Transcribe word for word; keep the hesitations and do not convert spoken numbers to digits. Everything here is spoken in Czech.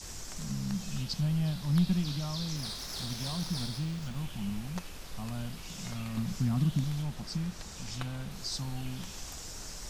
Nicméně oni tedy udělali, udělali tu verzi na velkou nulu, ale uh, to jádro týmu mělo pocit, že jsou